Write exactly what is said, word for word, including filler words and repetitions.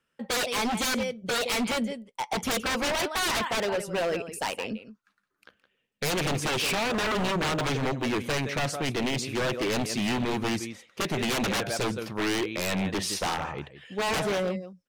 they, they ended, ended they, they ended, ended a takeover like that. I thought it was really, really exciting. exciting. Anakin says, Sean, never knew WandaVision won't be your thing. Trust me, Denise, if you like the M C U movies, get to the end of episode three and decide. Will do.